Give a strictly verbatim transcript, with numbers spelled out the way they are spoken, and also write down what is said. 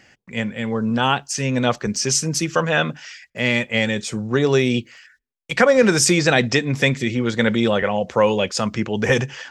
and, and we're not seeing enough consistency from him. And, and it's really coming into the season. I didn't think that he was going to be like an all pro, like some people did,